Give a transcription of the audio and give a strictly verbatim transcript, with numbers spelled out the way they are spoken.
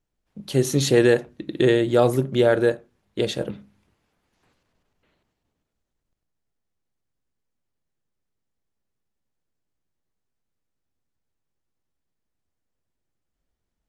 Kesin şeyde e, yazlık bir yerde yaşarım.